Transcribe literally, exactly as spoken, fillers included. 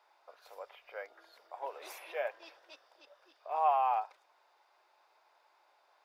Not so much drinks. Holy shit. Ah.